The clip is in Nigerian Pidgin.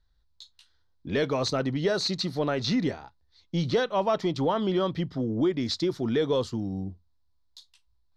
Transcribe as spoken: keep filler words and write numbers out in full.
Lagos na the biggest city for Nigeria. E get over twenty-one million people wey dey stay for Lagos o.